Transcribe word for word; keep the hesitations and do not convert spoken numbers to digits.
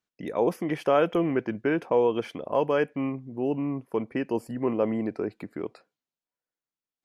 Die Außengestaltung mit den bildhauerischen Arbeiten wurden von Peter Simon Lamine durchgeführt.